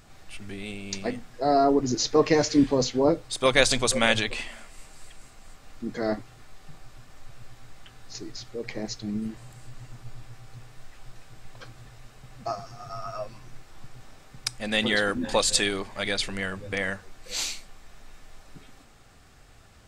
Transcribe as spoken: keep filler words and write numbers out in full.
Should be... I, uh, what is it? Spellcasting plus what? Spellcasting plus magic. Okay. Let's see, spellcasting... Um, and then your plus two, I guess, from your bear.